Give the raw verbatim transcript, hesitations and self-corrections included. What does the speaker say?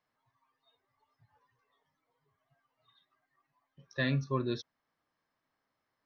Thanks for this.